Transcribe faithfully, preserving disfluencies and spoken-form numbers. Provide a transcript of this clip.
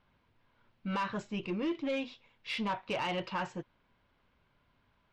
Mach es dir gemütlich, schnapp dir eine Tasse